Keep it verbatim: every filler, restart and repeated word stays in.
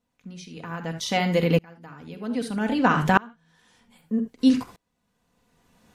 tecnici ad accendere le caldaie. Quando io sono arrivata, il